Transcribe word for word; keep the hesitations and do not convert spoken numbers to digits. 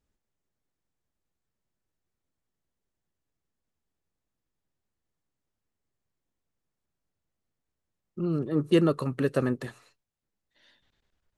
Mm, entiendo completamente.